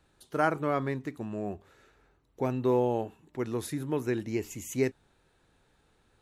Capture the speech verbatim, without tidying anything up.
Mostrar nuevamente como cuando pues los sismos del diecisiete